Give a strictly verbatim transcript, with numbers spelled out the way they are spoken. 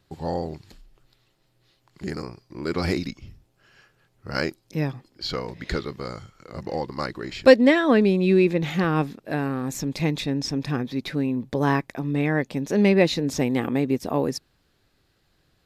called, you know, Little Haiti, right? Yeah. So because of uh, of all the migration. But now, I mean, you even have uh, some tension sometimes between Black Americans, and maybe I shouldn't say now, maybe it's always